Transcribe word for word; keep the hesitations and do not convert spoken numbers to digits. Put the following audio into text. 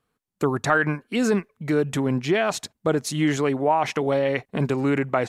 The retardant isn't good to ingest, but it's usually washed away and diluted by